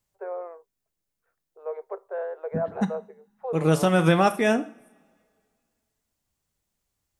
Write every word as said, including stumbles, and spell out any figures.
Lo que importa es lo que da plata. Así que, por razones de mafia.